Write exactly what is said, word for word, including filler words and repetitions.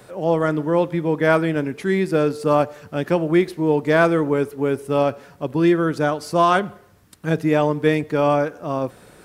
all around the world, people gathering under trees. As uh, in a couple of weeks, we will gather with, with uh, believers outside at the Allen Bank uh, uh,